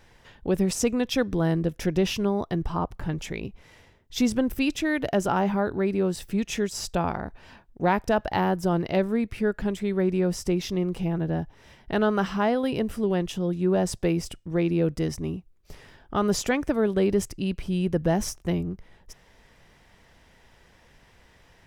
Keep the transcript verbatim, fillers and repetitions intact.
With her signature blend of traditional and pop country, she's been featured as iHeartRadio's future star, racked up ads on every pure country radio station in Canada, and on the highly influential U S-based Radio Disney. On the strength of her latest E P, The Best Thing,